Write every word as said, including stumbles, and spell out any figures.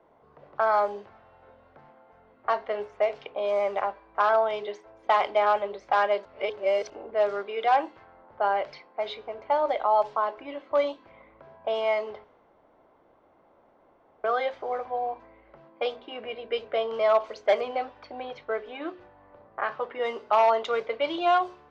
Um, I've been sick, and I finally just sat down and decided to get the review done. But as you can tell, they all apply beautifully and really affordable. Thank you, Beauty Big Bang Nail, for sending them to me to review. I hope you all enjoyed the video.